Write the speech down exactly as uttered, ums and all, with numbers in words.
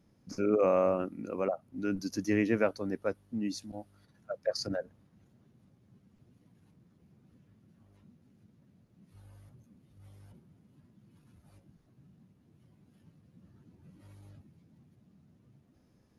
de, euh, voilà, de, de te diriger vers ton épanouissement euh, personnel.